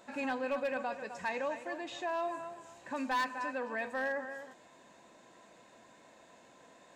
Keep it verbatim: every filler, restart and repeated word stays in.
Talking a little bit about the title for the show, Come Back to the River.